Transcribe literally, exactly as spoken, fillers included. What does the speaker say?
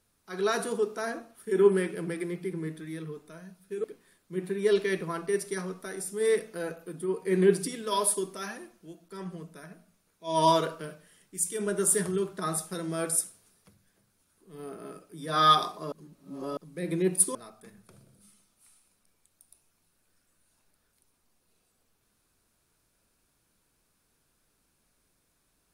अगला जो होता है फेरो मैग्नेटिक मटेरियल होता है। फेरो मटेरियल का एडवांटेज क्या होता है, इसमें जो एनर्जी लॉस होता है वो कम होता है और इसके मदद से हम लोग ट्रांसफार्मर्स या मैग्नेट्स को बनाते हैं।